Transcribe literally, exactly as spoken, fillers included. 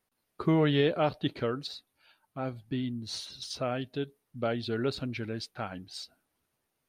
Courier articles have been cited by the "Los Angeles Times".